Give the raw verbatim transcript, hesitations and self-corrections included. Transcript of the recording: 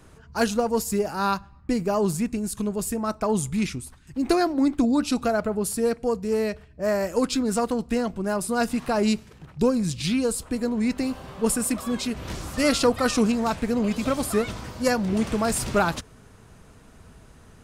ajudar você a pegar os itens quando você matar os bichos. Então é muito útil, cara, pra você poder é, otimizar o teu tempo, né? Você não vai ficar aí dois dias pegando item, você simplesmente deixa o cachorrinho lá pegando um item pra você e é muito mais prático.